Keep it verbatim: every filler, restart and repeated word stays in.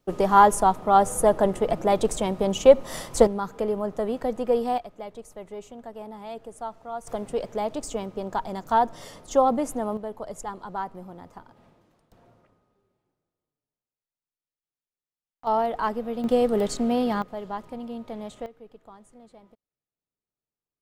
सूरत-ए-हाल soft cross country athletics championship चंद माह के लिए मुलतवी कर दी गई है। एथलेटिक्स फेडरेशन का कहना है कि soft cross country athletics champion का इनेकाद चौबीस नवंबर को इस्लामाबाद में होना था। और आगे बढ़ेंगे बुलेटिन में, यहाँ पर बात करेंगे इंटरनेशनल क्रिकेट काउंसिल ने चैंपियन